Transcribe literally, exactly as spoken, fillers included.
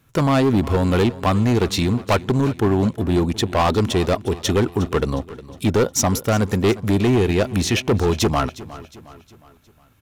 വ്യത്യസ്തമായ വിഭവങ്ങളിൽ പന്നിയിറച്ചിയും പട്ടുനൂൽ പുഴുവും ഉപയോഗിച്ച് പാകം ചെയ്ത ഒച്ചുകൾ ഉൾപ്പെടുന്നു. ഇത് സംസ്ഥാനത്തിന്റെ വിലയേറിയ വിശിഷ്ട ഭോജ്യമാണ്.